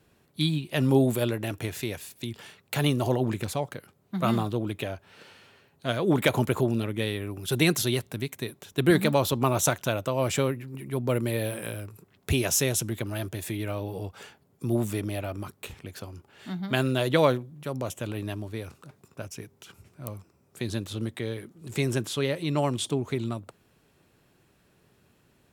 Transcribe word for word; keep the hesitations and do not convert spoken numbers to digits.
i en move eller en P F F-fil kan innehålla olika saker. Mm-hmm. Bland annat olika, uh, olika kompressioner och grejer. Så det är inte så jätteviktigt. Det brukar mm-hmm. vara så att man har sagt så här att ah, kör, jobbar du med uh, P C så brukar man ha M P fyra och, och Move är mera Mac. Liksom. Mm-hmm. Men uh, jag, jag bara ställer in M O V. That's it. Ja, finns inte så mycket, det finns inte så enormt stor skillnad.